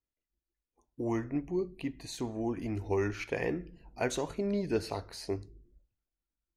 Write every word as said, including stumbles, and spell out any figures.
Oldenburg gibt es sowohl in Holstein als auch in Niedersachsen.